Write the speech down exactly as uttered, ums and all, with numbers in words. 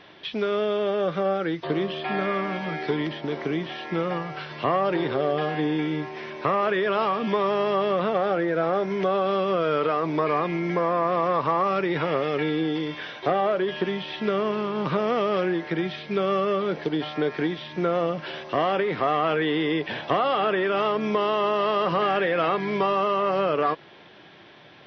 Krishna, Hare Krishna, Krishna Krishna, Hare Hare, Hare Rama, Hare Rama, Rama Rama, Hare Hare, Hare Krishna, Hare Krishna, Krishna Krishna, Hare Hare, Hare Rama, Hare Rama, Rama